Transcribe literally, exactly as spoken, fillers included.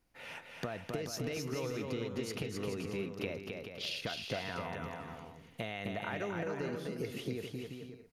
But, but this, they really did, this kid really did get, get, get shut down. And I don't know that if he, if he